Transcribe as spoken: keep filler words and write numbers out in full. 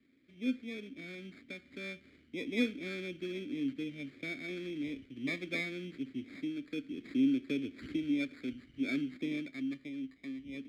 This one, um, Spectre, what they're uh, doing is they have sat only made for the Mother Gardens. If you've seen the clip, you've seen the clip, if you've seen the episode, you understand. I'm not going to tell you what